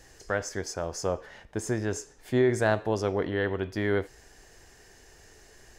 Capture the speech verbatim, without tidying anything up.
express yourself. So this is just a few examples of what you're able to do.